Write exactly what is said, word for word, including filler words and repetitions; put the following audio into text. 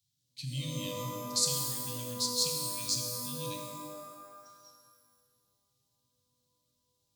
communion to celebrate the Lord's Supper as a holiday.